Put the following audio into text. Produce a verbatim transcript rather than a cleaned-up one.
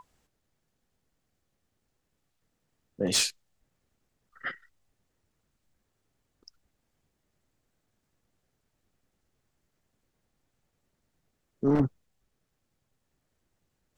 ماشي. مم.